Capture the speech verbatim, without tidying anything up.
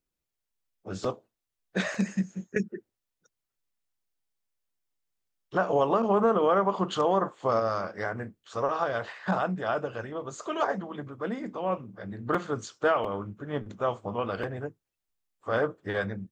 بالضبط. لأ والله هو أنا لو أنا باخد shower فيعني بصراحة يعني عندي عادة غريبة، بس كل واحد واللي بيبقى ليه طبعًا يعني الpreference بتاعه أو الopinion بتاعه في موضوع الأغاني ده، فاهم؟ يعني